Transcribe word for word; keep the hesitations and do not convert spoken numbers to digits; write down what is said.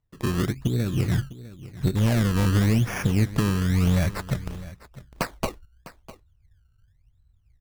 birikwiragura biri aha rubaju rw'ensisho y'etorero rya kitaka.